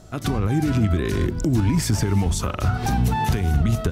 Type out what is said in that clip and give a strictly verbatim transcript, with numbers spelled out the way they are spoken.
Teatro al aire libre, Ulises Hermosa te invita.